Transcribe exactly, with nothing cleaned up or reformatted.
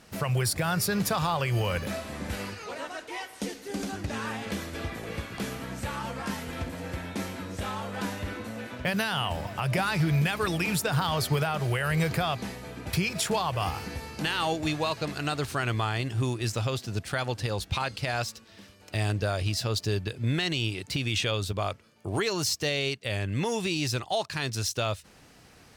From Wisconsin to Hollywood. Whatever gets you through the night, it's all right, it's all right. And now, a guy who never leaves the house without wearing a cup, Pete Schwaba. Now we welcome another friend of mine who is the host of the Travel Tales podcast, and uh, he's hosted many T V shows about real estate and movies and all kinds of stuff.